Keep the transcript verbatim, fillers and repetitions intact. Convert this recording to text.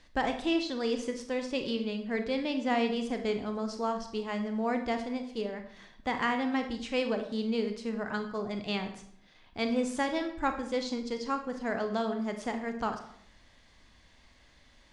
But occasionally, since Thursday evening, her dim anxieties had been almost lost behind the more definite fear that Adam might betray what he knew to her uncle and aunt, and his sudden proposition to talk with her alone had set her thoughts